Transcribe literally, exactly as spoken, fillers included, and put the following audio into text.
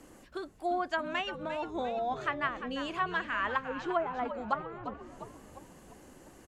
คือกูจะไม่โมโหขนาดนี้ถ้ามหาลัยช่วยอะไรกูบ้าง